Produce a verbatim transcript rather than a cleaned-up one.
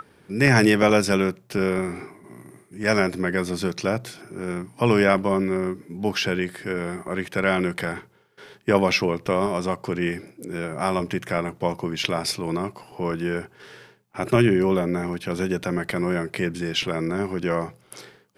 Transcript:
Néhány évvel ezelőtt jelent meg ez az ötlet. Valójában Bokserik, a Richter elnöke javasolta az akkori államtitkárnak, Palkovics Lászlónak, hogy hát nagyon jó lenne, hogyha az egyetemeken olyan képzés lenne, hogy a